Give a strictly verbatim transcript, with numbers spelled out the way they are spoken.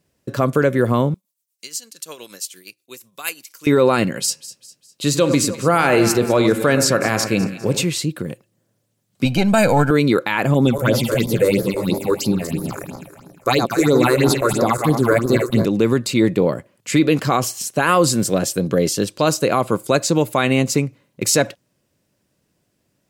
The comfort of your home isn't a total mystery with Byte clear aligners. Just don't be surprised if all your friends start asking, what's your secret? Begin by ordering your at-home impression kit today for only fourteen ninety-nine. Byte clear aligners are doctor-directed and delivered to your door. Treatment costs thousands less than braces, plus they offer flexible financing, except